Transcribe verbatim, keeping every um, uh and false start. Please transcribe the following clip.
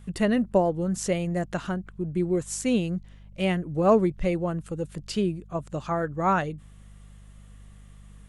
Lieutenant Baldwin saying that the hunt would be worth seeing and well repay one for the fatigue of the hard ride.